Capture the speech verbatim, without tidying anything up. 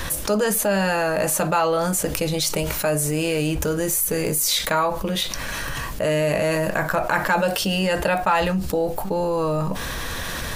toda essa, essa balança que a gente tem que fazer aí, todos esse, esses cálculos, é, acaba que atrapalha um pouco